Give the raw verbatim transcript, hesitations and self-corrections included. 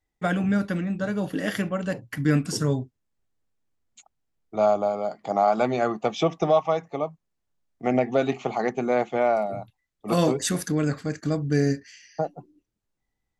عليهم مية وتمانين درجة وفي الآخر برضك بينتصر هو. لا لا لا، كان عالمي قوي. طب شفت بقى فايت كلاب؟ منك بقى ليك في الحاجات اللي هي فيها بلوت اه تويست. شفت برضك فايت كلاب.